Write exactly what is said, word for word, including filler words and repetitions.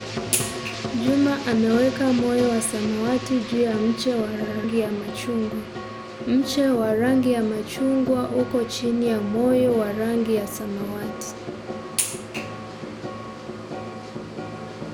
Juma ameweka moyo wa samawati juu ya mche wa rangi ya machungwa. Mche wa rangi ya machungwa uko chini ya moyo wa rangi ya samawati.